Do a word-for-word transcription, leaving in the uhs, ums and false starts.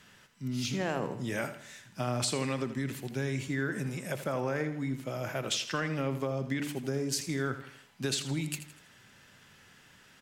Mm-hmm. Joe. Yeah. Uh, so another beautiful day here in the F L A. We've uh, had a string of uh, beautiful days here this week.